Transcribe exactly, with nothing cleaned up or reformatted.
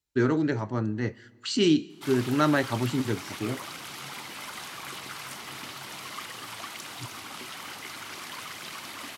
여러 군데 가 봤는데 혹시 그 동남아에 가 보신 적 있으세요?